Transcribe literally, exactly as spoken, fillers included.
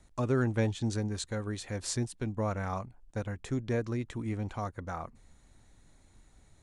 Other inventions and discoveries have since been brought out that are too deadly to even talk about.